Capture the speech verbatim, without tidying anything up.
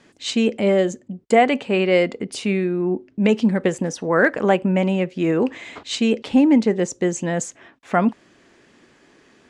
She is dedicated to making her business work, like many of you. She came into this business from